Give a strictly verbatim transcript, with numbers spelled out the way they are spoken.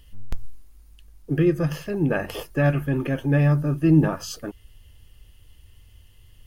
Bydd y llinell derfyn ger neuadd y ddinas yn